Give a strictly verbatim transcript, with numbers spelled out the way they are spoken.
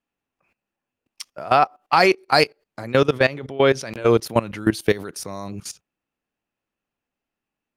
Uh, I I I know the Venga Boys. I know it's one of Drew's favorite songs.